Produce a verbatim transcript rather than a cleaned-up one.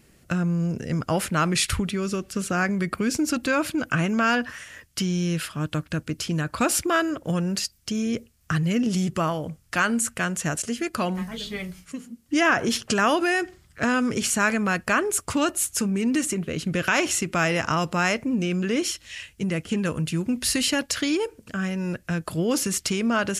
ähm, im Aufnahmestudio sozusagen begrüßen zu dürfen. Einmal die Frau Doktor Bettina Kossmann und die Anne Liebau. Ganz, ganz herzlich willkommen. Dankeschön. Ja, ich glaube, ähm, ich sage mal ganz kurz zumindest, in welchem Bereich Sie beide arbeiten, nämlich in der Kinder- und Jugendpsychiatrie. Ein äh, großes Thema, das